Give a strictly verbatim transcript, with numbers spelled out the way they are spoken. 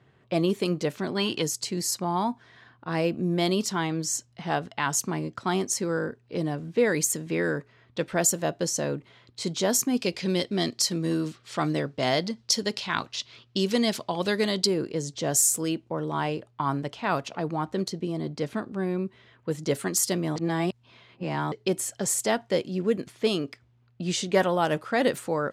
anything differently is too small. I many times have asked my clients who are in a very severe depressive episode to just make a commitment to move from their bed to the couch. Even if all they're going to do is just sleep or lie on the couch, I want them to be in a different room with different stimuli. Yeah, it's a step that you wouldn't think you should get a lot of credit for,